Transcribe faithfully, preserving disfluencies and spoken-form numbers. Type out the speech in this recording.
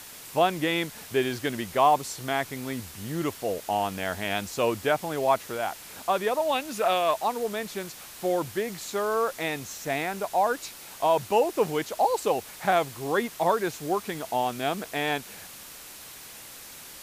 fun game that is going to be gobsmackingly beautiful on their hands. So definitely watch for that. Uh, the other ones, uh, honorable mentions for Big Sur and Sand Art, uh, both of which also have great artists working on them. And